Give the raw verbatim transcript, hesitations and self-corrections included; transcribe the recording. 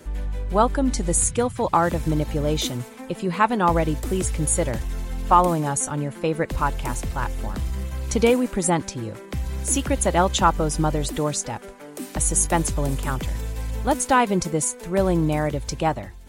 Welcome to the skillful art of manipulation. If you haven't already, please consider following us on your favorite podcast platform. Today we present to you Secrets at El Chapo's Mother's Doorstep, a suspenseful encounter. Let's dive into this thrilling narrative together.